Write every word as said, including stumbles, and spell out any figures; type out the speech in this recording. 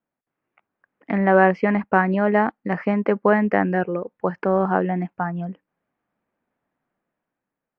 En la versión española, la gente puede entenderlo, pues todos hablan español.